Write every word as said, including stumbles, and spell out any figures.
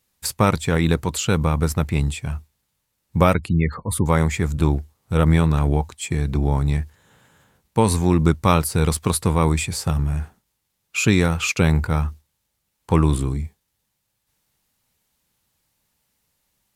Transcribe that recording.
Wsparcia, ile potrzeba, bez napięcia. Barki niech osuwają się w dół, ramiona, łokcie, dłonie. Pozwól, by palce rozprostowały się same. Szyja, szczęka, poluzuj.